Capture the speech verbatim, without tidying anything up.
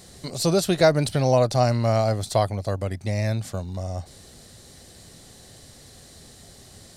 So this week I've been spending a lot of time, uh, I was talking with our buddy Dan from uh,